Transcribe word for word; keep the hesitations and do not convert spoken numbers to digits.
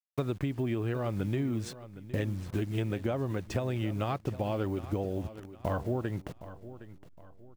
of the people you'll hear on the news and in the government telling you not to bother with gold are hoarding